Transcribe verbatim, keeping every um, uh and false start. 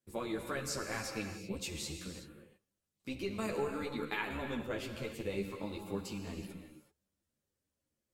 If all your friends start asking, what's your secret? Begin by ordering your at-home impression kit today for only fourteen ninety-five.